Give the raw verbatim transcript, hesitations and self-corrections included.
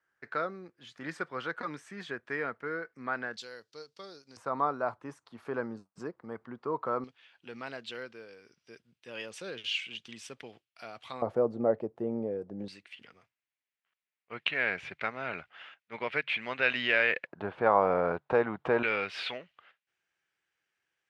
C'est comme j'utilise ce projet comme si j'étais un peu manager, pas pas nécessairement l'artiste qui fait la musique, mais plutôt comme le manager de de derrière ça. J j'utilise ça pour apprendre à faire du marketing, heu, de musique finalement. OK, c'est pas mal. Donc en fait, tu demandes à l'I A de faire, heu, tel ou tel, heu, son